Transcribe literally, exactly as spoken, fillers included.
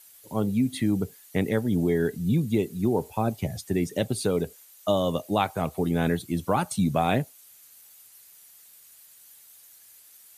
on YouTube and everywhere you get your podcast. Today's episode of Locked On forty-niners is brought to you by